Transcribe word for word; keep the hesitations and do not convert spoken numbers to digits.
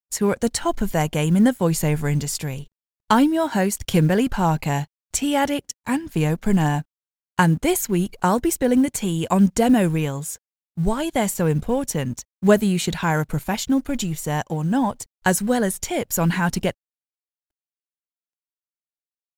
who are at the top of their game in the voiceover industry. I'm your host, Kimberly Parker, tea addict and VOpreneur. And this week, I'll be spilling the tea on demo reels, why they're so important, whether you should hire a professional producer or not, as well as tips on how to get